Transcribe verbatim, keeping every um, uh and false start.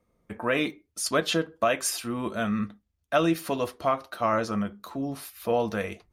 A gray sweatshirt bikes through an alley full of parked cars on a cool fall day.